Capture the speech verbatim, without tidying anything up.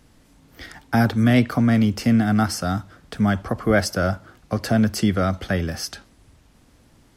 Add Me Conmeni Tin Anasa to my Propuesta Alternativa playlist.